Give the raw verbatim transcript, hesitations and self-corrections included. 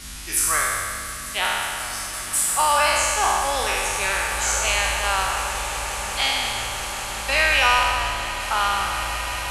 It's rare. Yeah. Oh, it's still whole experience, and uh, and very often um,